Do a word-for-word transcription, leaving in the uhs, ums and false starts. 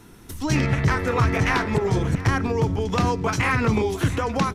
Fleet acting like an admiral, admirable though, but animals don't walk.